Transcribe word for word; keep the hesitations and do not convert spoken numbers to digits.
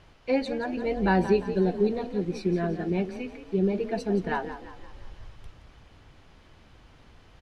És un aliment bàsic de la cuina tradicional de Mèxic i Amèrica Central.